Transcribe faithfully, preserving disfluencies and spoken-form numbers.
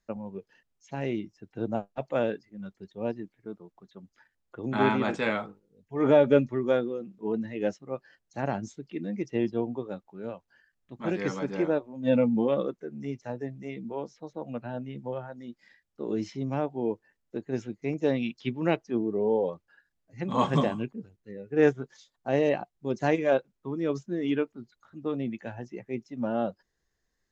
사람하고 사이 더 나빠지거나 더 좋아질 필요도 없고 좀 아, 근거리를 맞아요. 불가근 불가근 원해가 서로 잘 안 섞이는 게 제일 좋은 것 같고요. 또 그렇게 맞아요. 맞아요. 섞이다 보면은 뭐 어떻니 잘 됐니 뭐 소송을 하니 뭐 하니 또 의심하고 또 그래서 굉장히 기분학적으로 행복하지 어, 않을 것 같아요. 그래서 아예 뭐 자기가 돈이 없으면 일억도 큰 돈이니까 하지 하겠지만